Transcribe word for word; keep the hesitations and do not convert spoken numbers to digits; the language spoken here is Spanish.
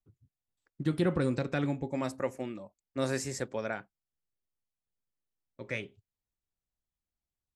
Yo quiero preguntarte algo un poco más profundo. No sé si se podrá. Ok.